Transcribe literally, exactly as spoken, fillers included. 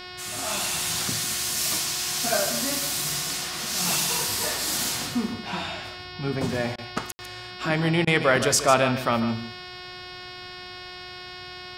Moving day. Hi, I'm your new neighbor. I just got in from